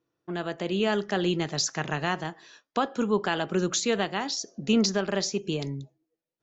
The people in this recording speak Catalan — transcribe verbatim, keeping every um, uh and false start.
Una bateria alcalina descarregada pot provocar la producció de gas dins del recipient.